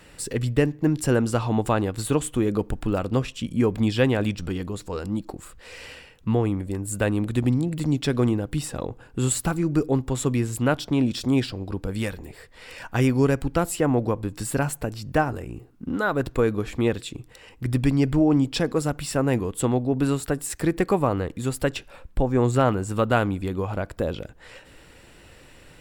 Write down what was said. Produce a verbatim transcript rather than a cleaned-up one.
z ewidentnym celem zahamowania wzrostu jego popularności i obniżenia liczby jego zwolenników. Moim więc zdaniem, gdyby nigdy niczego nie napisał, zostawiłby on po sobie znacznie liczniejszą grupę wiernych, a jego reputacja mogłaby wzrastać dalej, nawet po jego śmierci, gdyby nie było niczego zapisanego, co mogłoby zostać skrytykowane i zostać powiązane z wadami w jego charakterze.